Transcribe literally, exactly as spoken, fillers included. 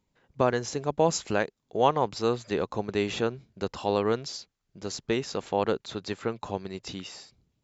But in Singapore's flag, one observes the accommodation, the tolerance, the space afforded to different communities.